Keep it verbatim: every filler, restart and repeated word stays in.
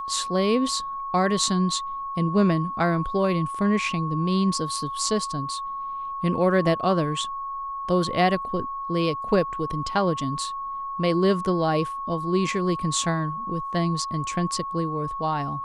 Slaves, artisans, and women are employed in furnishing the means of subsistence in order that others, those adequately equipped with intelligence, may live the life of leisurely concern with things intrinsically worthwhile.